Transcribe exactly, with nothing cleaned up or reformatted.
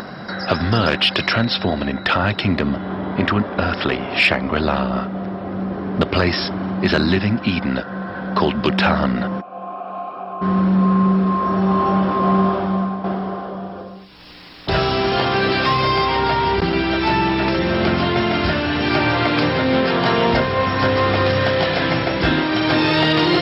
have merged to transform an entire kingdom into an earthly Shangri-La. The place is a living Eden called Bhutan.